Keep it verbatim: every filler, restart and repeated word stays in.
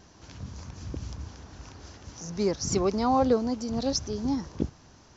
сбер сегодня у алены день рождения